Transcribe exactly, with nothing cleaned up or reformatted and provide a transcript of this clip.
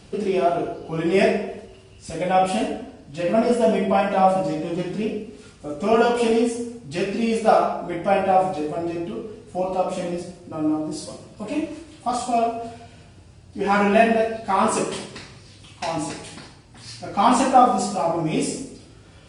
three are collinear. Second option, Z one is the midpoint of Z two, Z three. The third option is Z three is the midpoint of Z one, Z two. Fourth option is none of this one. Okay. First of all, you have to learn the concept. Concept. The concept of this problem is